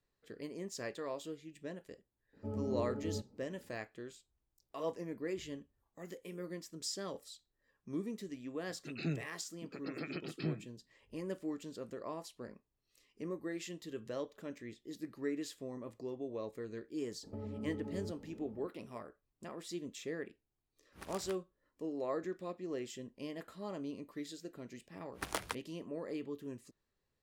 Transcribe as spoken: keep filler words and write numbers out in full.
and insights are also a huge benefit. The largest benefactors of immigration are the immigrants themselves. Moving to the U S can vastly improve people's fortunes and the fortunes of their offspring. Immigration to developed countries is the greatest form of global welfare there is, and it depends on people working hard, not receiving charity. Also, the larger population and economy increases the country's power, making it more able to influence